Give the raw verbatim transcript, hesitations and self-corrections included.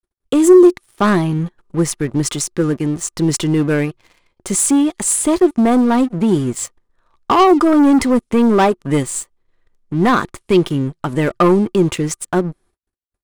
"Isn't it fine," whispered Mister Spillikins to Mister Newberry, "to see a set of men like these, all going into a thing like this, not thinking of their own interests a